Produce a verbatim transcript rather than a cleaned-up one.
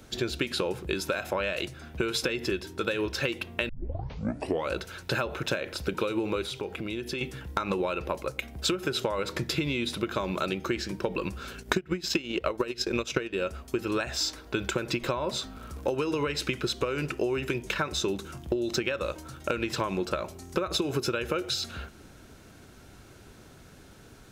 speaks of is the F I A, who have stated that they will take any required to help protect the global motorsport community and the wider public. So if this virus continues to become an increasing problem, could we see a race in Australia with less than twenty cars? Or will the race be postponed or even cancelled altogether? Only time will tell. But that's all for today, folks.